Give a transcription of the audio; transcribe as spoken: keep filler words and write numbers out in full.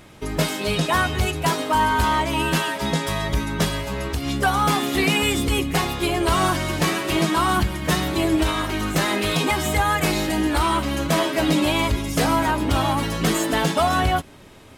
Слегка компании, что в жизни как кино, кино, как кино. За меня все решено, только мне все равно. Мы с тобою